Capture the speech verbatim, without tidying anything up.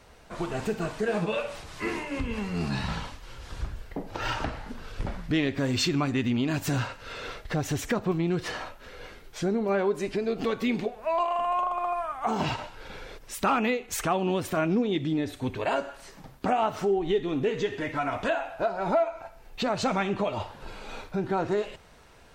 Cu de atâta treabă... Bine că a ieșit mai de dimineață, ca să scap un minut, să nu mai aud zicându-mi tot timpul. Stane, scaunul ăsta nu e bine scuturat, praful e de un deget pe canapea, aha, și așa mai încolo. Încalde,